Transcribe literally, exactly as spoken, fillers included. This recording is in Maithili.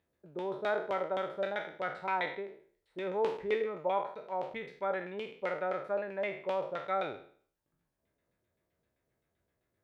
दोसर प्रदर्शनक पछाति सेहो फिल्म बॉक्स ऑफिस पर नीक प्रदर्शन नहि कऽ सकल।